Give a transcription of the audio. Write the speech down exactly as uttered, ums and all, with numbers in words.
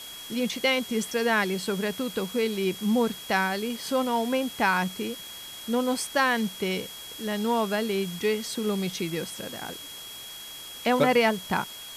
Gli incidenti stradali, soprattutto quelli mortali, sono aumentati nonostante la nuova legge sull'omicidio stradale. È una realtà.